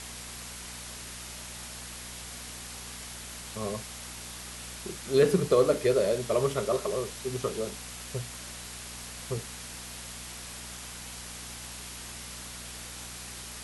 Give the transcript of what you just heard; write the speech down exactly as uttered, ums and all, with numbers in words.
اه لسه كنت اقول لك كده، يعني طالما شغال خلاص سيبه شغال.